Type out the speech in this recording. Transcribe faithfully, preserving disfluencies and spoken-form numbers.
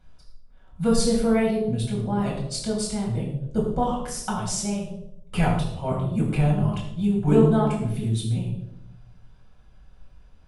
vociferated Mister Wyatt, still standing. "The box, I say." "Captain Hardy, you cannot, you will not refuse me."